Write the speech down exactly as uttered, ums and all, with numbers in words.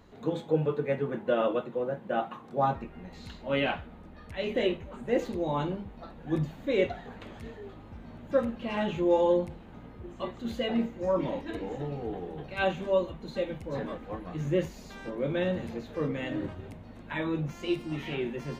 goes combo together with the, what you call that, the aquaticness. Oh yeah. I think this one would fit from casual up to semi-formal. Oh. Casual up to semi-formal. Semi-formal. Is this for women? Is this for men? I would safely say this is